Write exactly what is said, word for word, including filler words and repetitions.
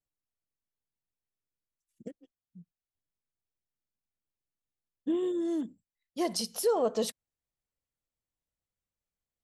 うんうん。いや、実は私、